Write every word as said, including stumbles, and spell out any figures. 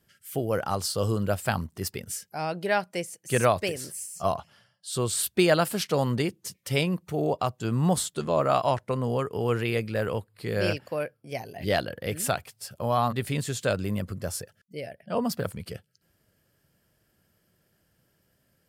får alltså hundrafemtio spins. Ja, gratis, gratis. Spins. Ja. Så spela förståndigt. Tänk på att du måste vara arton år och regler och eh, villkor gäller. Gäller, mm. exakt. Och det finns ju stödlinjen punkt se. Det gör det. Ja, man spelar för mycket.